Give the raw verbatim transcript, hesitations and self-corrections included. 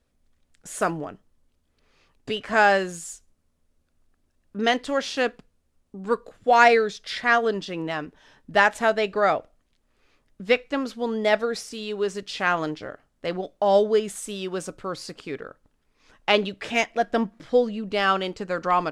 someone, because mentorship requires challenging them. That's how they grow. Victims will never see you as a challenger. They will always see you as a persecutor. And you can't let them pull you down into their drama